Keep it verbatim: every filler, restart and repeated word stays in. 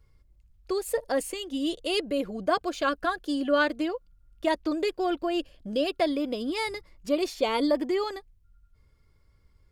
तुस असें गी एह् बेहूदा पोशाकां की लोआऽ 'रदे ओ? क्या तुं'दे कोल कोई नेहे टल्ले नेईं हैन जेह्ड़े शैल लगदे होन?